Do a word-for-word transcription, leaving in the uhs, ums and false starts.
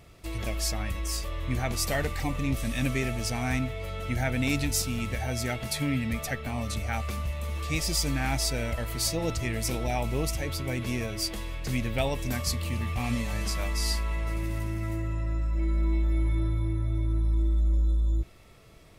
you have science. You have a startup company with an innovative design. You have an agency that has the opportunity to make technology happen. CASIS and NASA are facilitators that allow those types of ideas to be developed and executed on the I S S.